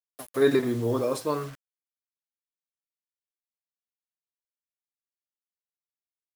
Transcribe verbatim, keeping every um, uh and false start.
ايه اللي بيبيعوه ده اصلا؟